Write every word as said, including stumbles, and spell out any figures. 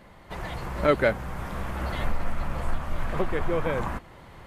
Okay. Okay, go ahead.